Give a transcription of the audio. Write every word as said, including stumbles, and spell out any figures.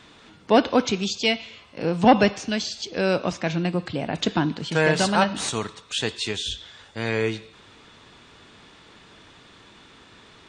Pod oczywiście w obecność oskarżonego klera. Czy pan to się zgadza? To jest absurd przecież.